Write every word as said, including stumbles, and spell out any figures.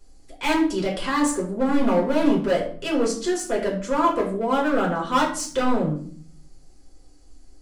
Emptied a cask of wine already, but it was just like a drop of water on a hot stone.